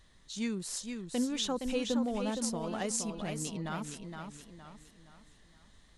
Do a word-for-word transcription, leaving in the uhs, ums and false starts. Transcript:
use, then we shall pay them more, that's all. I see plainly enough.